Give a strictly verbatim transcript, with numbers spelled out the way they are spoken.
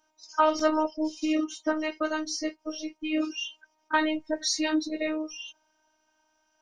Els hemofultius també poden ser positius en infeccions greus.